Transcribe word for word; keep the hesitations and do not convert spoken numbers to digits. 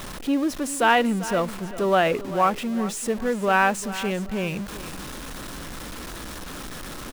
He was beside himself with delight, watching her sip her glass of champagne.